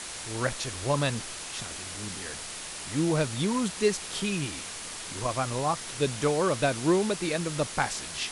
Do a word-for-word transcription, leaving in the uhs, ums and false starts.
"Wretched woman," shouted Bluebeard, "you have used this key. You have unlocked the door of that room at the end of the passage.